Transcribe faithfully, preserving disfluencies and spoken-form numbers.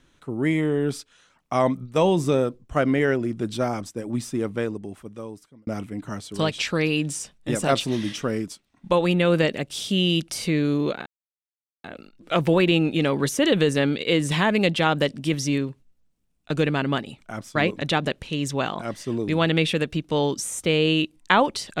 careers. Um, those are primarily the jobs that we see available for those coming out of incarceration. So like trades and yeah, such. Absolutely trades. But we know that a key to uh, avoiding, you know, recidivism is having a job that gives you a good amount of money. Absolutely. Right? A job that pays well. Absolutely. We want to make sure that people stay out